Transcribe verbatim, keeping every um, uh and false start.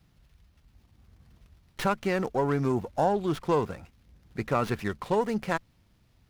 Tuck in or remove all loose clothing, because if your clothing cap